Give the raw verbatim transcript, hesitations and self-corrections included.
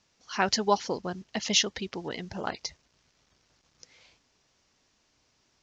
how to waffle when official people were impolite.